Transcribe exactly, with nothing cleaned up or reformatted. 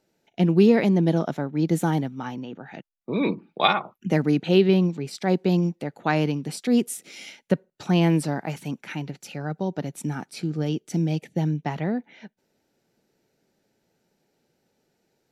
And we are in the middle of a redesign of my neighborhood. Mm, wow. They're repaving, restriping, they're quieting the streets. The plans are, I think, kind of terrible, but it's not too late to make them better.